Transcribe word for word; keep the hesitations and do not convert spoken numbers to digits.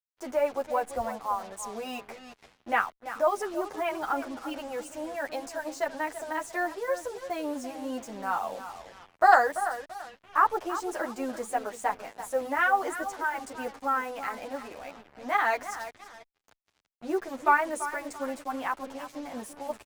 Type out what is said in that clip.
to date with what's going on this week. Now, those of you planning on completing your senior internship next semester, here's some things you need to know. First, applications are due December second, so now is the time to be applying and interviewing. Next, you can find the Spring twenty twenty application in the School of